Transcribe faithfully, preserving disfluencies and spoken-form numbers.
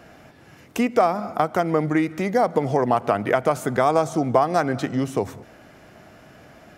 Kita akan memberi tiga penghormatan di atas segala sumbangan Encik Yusuf.